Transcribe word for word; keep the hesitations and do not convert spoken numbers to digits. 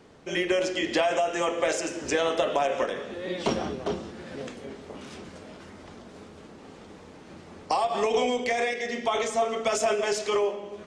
Leaders की जायदादें और पैसे ज्यादातर बाहर पड़े। आप लोगों को कह रहे हैं कि जी पाकिस्तान में पैसा इन्वेस्ट करो,